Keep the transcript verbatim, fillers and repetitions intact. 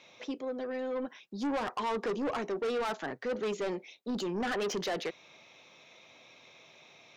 people in the room. You are all good. You are the way you are for a good reason. You do not need to judge yourself.